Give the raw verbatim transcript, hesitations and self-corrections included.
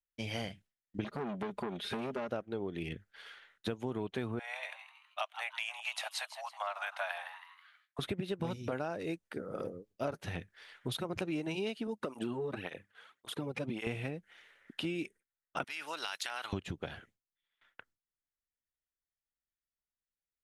है। बिल्कुल बिल्कुल सही बात आपने बोली है। जब वो रोते हुए अपने टीन की छत से कूद मार देता है, उसके पीछे बहुत वही। बड़ा एक अ, अर्थ है। उसका मतलब ये नहीं है कि वो कमजोर है, उसका मतलब ये है कि अभी वो लाचार हो चुका है।